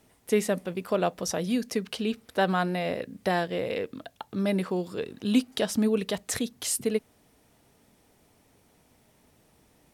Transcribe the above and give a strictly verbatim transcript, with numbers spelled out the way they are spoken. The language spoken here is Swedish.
till exempel vi kollar på så här YouTube-klipp där man där människor lyckas med olika tricks till